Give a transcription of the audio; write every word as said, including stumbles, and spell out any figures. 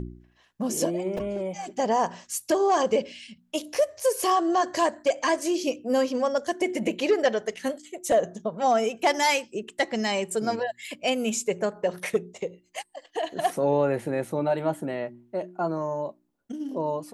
もうそれ考えたら、ストアでいくつサンマ買ってアジの干物買ってってできるんだろうって考えちゃうと、もう行かない、行きたくない、その分円にして取っておくって。そうですね、そうなりますね。え、あの、うんお